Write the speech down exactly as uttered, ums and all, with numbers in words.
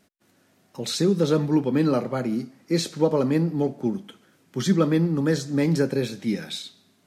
El seu desenvolupament larvari és probablement molt curt, possiblement només menys de tres dies.